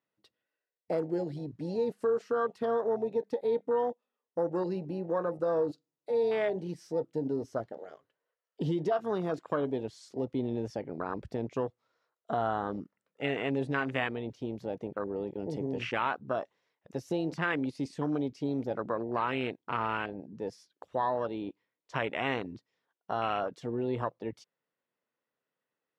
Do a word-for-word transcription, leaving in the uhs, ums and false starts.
And will he be a first-round talent when we get to April? Or will he be one of those, and he slipped into the second round? He definitely has quite a bit of slipping into the second round potential. Um, and, and there's not that many teams that I think are really going to take mm-hmm. the shot. But at the same time, you see so many teams that are reliant on this quality tight end uh, to really help their team.